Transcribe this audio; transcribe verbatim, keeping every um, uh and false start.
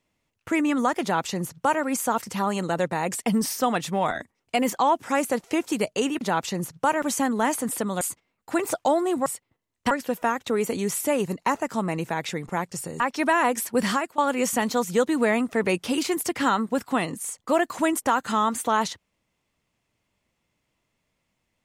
premium luggage options, buttery soft Italian leather bags, and so much more. And is all priced at fifty to eighty options, butter percent less than similar. Quince only works with factories that use safe and ethical manufacturing practices. Pack your bags with high-quality essentials you'll be wearing for vacations to come with Quince. Go to quince dot com slash